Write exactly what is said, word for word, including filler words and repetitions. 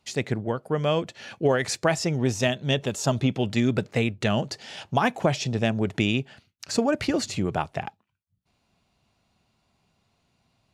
they could work remote, or expressing resentment that some people do, but they don't. My question to them would be, so what appeals to you about that?